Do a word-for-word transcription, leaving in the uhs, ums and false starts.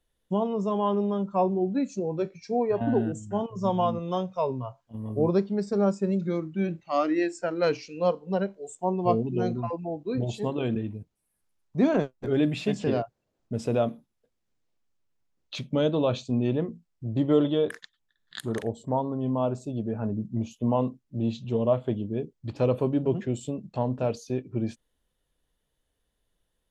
Osmanlı zamanından kalma olduğu için oradaki çoğu yapı da Osmanlı zamanından kalma. Anladım. Oradaki mesela senin gördüğün tarihi eserler, şunlar bunlar hep Osmanlı doğru, vaktinden doğru. kalma olduğu Bosna için. Bosna da öyleydi. Değil mi? Öyle bir şey mesela. ki mesela çıkmaya dolaştın diyelim, bir bölge böyle Osmanlı mimarisi gibi, hani bir Müslüman bir coğrafya gibi, bir tarafa bir bakıyorsun tam tersi Hristiyan.